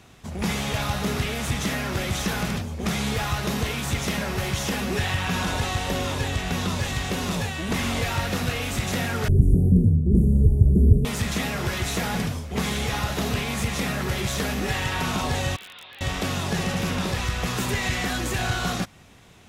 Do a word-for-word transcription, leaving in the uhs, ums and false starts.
We are the lazy generation. We are the lazy generation now. We are the lazy generation. Lazy generation. We are the lazy generation now.